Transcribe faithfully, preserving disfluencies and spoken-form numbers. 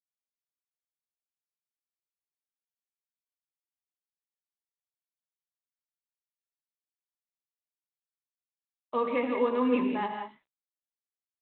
OK，我能明白。